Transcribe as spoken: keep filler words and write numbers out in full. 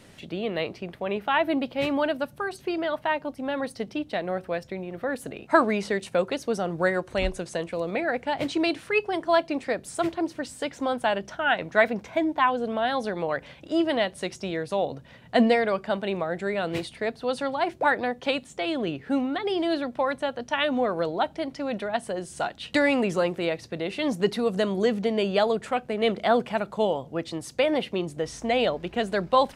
in nineteen twenty-five and became one of the first female faculty members to teach at Northwestern University. Her research focus was on rare plants of Central America, and she made frequent collecting trips, sometimes for six months at a time, driving ten thousand miles or more, even at sixty years old. And there to accompany Marjorie on these trips was her life partner, Kate Staley, who many news reports at the time were reluctant to address as such. During these lengthy expeditions, the two of them lived in a yellow truck they named El Caracol, which in Spanish means the snail, because they're both